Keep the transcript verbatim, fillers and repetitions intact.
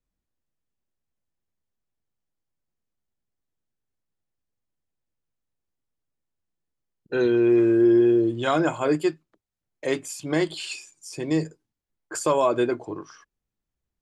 Ee, yani hareket etmek seni kısa vadede korur.